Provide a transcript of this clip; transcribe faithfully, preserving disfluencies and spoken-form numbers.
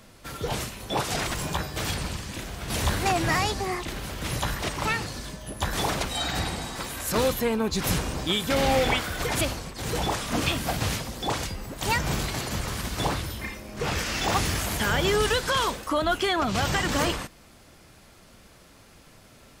創世の術、異形を見せ。左右ルコー、この剣はわかるかい？